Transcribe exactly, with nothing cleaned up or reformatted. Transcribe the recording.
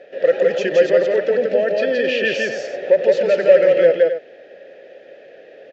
para Curitiba, mas o aeroporto é um porte X, com a possibilidade de vaga ampla.